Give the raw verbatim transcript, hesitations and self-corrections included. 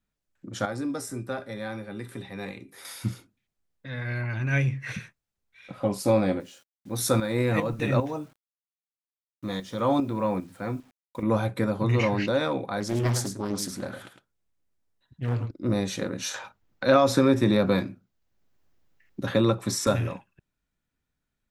مش عايزين بس نتقل يعني، خليك في الحنين. آه عناية. خلصانة يا باشا. بص انا ايه هودي ابدأ انت. الاول. ماشي، راوند وراوند، فاهم؟ كل واحد كده خد له ماشي قشطة. راوندايه، وعايزين نحسب بوينتس في الاخر. يلا. ماشي يا باشا. ايه عاصمة اليابان؟ داخل لك في السهل اهو.